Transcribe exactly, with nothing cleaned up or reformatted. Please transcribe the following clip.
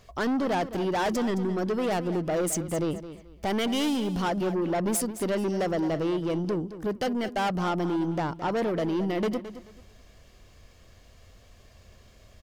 ಒಂದು ರಾತ್ರಿ ರಾಜನನ್ನು ಮದುವೆಯಾಗಲು ಬಯಸಿದ್ದರೆ ತನಗೇ ಈ ಭಾಗ್ಯವು ಲಭಿಸುತ್ತಿರಲಿಲ್ಲವಲ್ಲವೇ ಎಂದು ಕೃತಜ್ಞತಾ ಭಾವನೆಯಿಂದ ಅವರೊಡನೆ ನಡೆದು